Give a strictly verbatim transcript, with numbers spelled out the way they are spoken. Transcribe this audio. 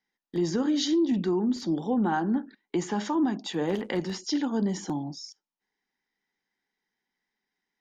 Les origines du dôme sont romanes et sa forme actuelle est de style Renaissance.